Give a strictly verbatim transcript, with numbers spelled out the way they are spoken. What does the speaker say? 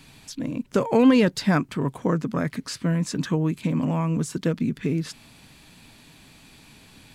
me. The only attempt to record the Black experience until we came along was the W P.